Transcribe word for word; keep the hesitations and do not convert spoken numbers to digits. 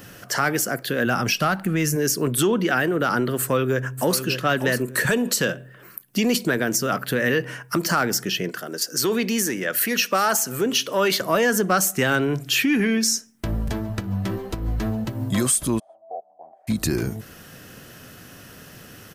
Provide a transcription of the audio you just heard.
tagesaktueller am Start gewesen ist und so die ein oder andere Folge, Folge ausgestrahlt werden könnte, die nicht mehr ganz so aktuell am Tagesgeschehen dran ist. So wie diese hier. Viel Spaß, wünscht euch euer Sebastian. Tschüss. Justus Fiete.